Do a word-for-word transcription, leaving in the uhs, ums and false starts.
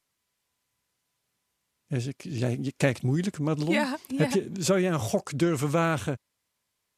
Dus ik, jij, je kijkt moeilijk, Madelon. Ja, ja. Heb je, zou jij een gok durven wagen